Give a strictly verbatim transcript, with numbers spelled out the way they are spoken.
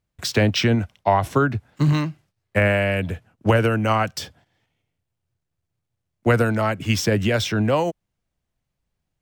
extension offered, mm-hmm. and whether or not whether or not he said yes or no,